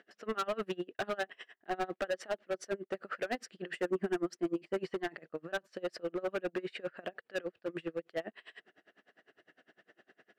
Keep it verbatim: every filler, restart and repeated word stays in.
to málo ví, ale padesát procent jako chronických duševních onemocnění, které se nějak jako vracejí, jsou dlouhodobějšího charakteru v tom životě,